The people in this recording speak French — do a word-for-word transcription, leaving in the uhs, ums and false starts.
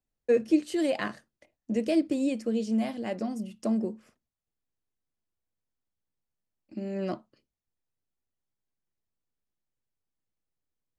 Euh, culture et art. De quel pays est originaire la danse du tango? Non.